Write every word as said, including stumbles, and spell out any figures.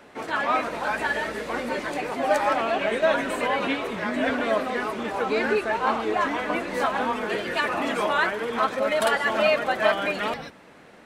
होने वाला है बजट में।